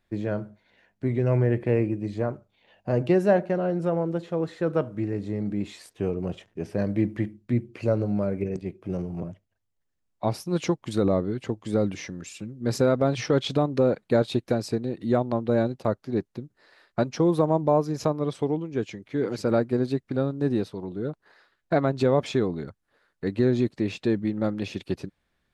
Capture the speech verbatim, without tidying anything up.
gideceğim. Bir gün Amerika'ya gideceğim. Ha, gezerken aynı zamanda çalışabileceğim bir iş istiyorum açıkçası. Yani bir, bir, bir planım var, gelecek planım var. Aslında çok güzel abi. Çok güzel düşünmüşsün. Mesela ben şu açıdan da gerçekten seni iyi anlamda yani takdir ettim. Hani çoğu zaman bazı insanlara sorulunca çünkü mesela gelecek planın ne diye soruluyor. Hemen cevap şey oluyor. Ya gelecekte işte bilmem ne şirketin